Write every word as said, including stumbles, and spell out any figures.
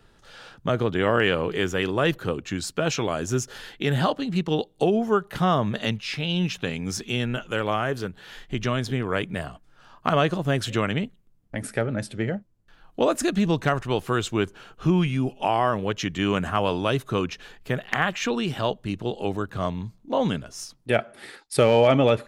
Michael DiOrio is a life coach who specializes in helping people overcome and change things in their lives, and he joins me right now. Hi, Michael. Thanks for joining me. Thanks, Kevin. Nice to be here. Well, let's get people comfortable first with who you are and what you do and how a life coach can actually help people overcome loneliness. Yeah. So I'm a life